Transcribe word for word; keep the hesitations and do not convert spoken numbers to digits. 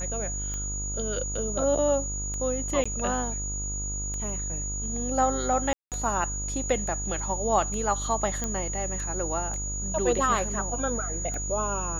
แล้วก็แบบ เออ เออ แบเอบ อ โอ๊ย เจ๋งมาก ใช่ค่ะ อืม แล้ว แล้วในปราสาทที่เป็นแบบเหมือน Hogwarts นี่เราเข้าไปข้างในได้ไหมคะ? หรือว่าเข้าดูไปได้ได้แค่ข้างคน่ะ เพราะอก? มันเหมือนแบบว่า